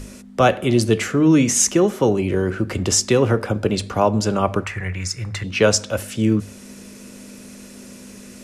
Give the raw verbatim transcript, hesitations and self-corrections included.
but it is the truly skillful leader who can distill her company's problems and opportunities into just a few